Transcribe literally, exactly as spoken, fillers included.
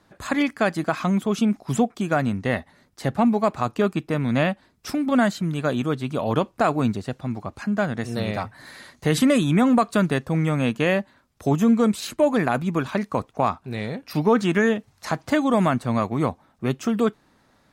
팔 일까지가 항소심 구속기간인데 재판부가 바뀌었기 때문에 충분한 심리가 이루어지기 어렵다고 이제 재판부가 판단을 했습니다. 네. 대신에 이명박 전 대통령에게 보증금 십억을 납입을 할 것과 네. 주거지를 자택으로만 정하고요. 외출도